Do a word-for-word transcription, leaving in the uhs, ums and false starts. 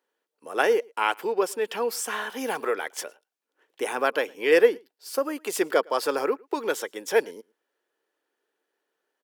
मलाई आफू बस्ने ठाउँ साह्रै राम्रो लाग्छ। त्यहाँबाट हिँडेरै सबै किसिमका पसलहरू पुग्न सकिन्छ नि।